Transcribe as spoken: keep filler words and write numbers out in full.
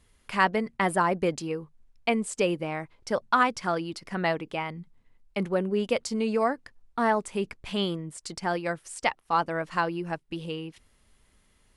cabin as I bid you, and stay there till I tell you to come out again. And when we get to New York, I'll take pains to tell your stepfather of how you have behaved."